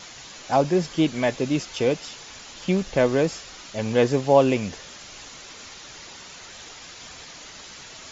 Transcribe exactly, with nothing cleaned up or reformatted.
Aldersgate Methodist Church, Kew Terrace and Reservoir Link.